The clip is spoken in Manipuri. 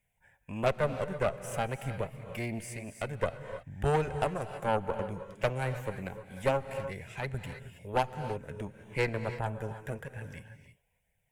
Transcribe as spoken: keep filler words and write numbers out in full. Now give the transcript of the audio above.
ꯃꯇꯝ ꯑꯗꯨꯗ ꯁꯥꯟꯅꯈꯤꯕ ꯒꯦꯝꯁꯤꯡ ꯑꯗꯨꯗ ꯕꯣꯜ ꯑꯃ ꯀꯥꯎꯕ ꯑꯗꯨ ꯇꯉꯥꯏ ꯐꯗꯅ ꯌꯥꯎꯈꯤꯗꯦ ꯍꯥꯏꯕꯒꯤ ꯋꯥꯈꯜꯂꯣꯟ ꯑꯗꯨ ꯍꯦꯟꯅ ꯃꯄꯥꯡꯒꯜ ꯀꯟꯈꯠꯍꯜꯂꯤ꯫